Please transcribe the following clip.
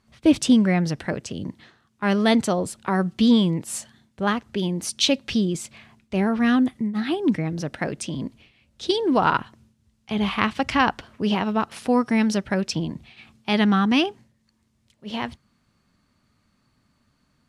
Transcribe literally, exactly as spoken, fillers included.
fifteen grams of protein. Our lentils, our beans, black beans, chickpeas, they're around nine grams of protein. Quinoa, at a half a cup, we have about four grams of protein. Edamame, we have